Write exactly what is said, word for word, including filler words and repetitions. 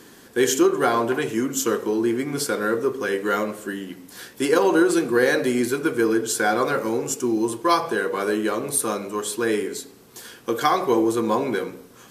They stood round in a huge circle, leaving the center of the playground free. The elders and grandees of the village sat on their own stools, brought there by their young sons or slaves. Okonkwo was among them.